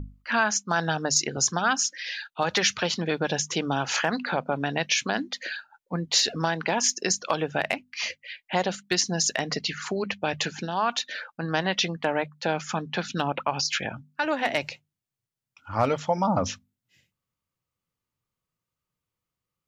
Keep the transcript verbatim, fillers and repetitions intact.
Podcast. Mein Name ist Iris Maas. Heute sprechen wir über das Thema Fremdkörpermanagement und mein Gast ist Oliver Eck, Head of Business Entity Food bei TÜV Nord und Managing Director von TÜV Nord Austria. Hallo, Herr Eck. Hallo, Frau Maas.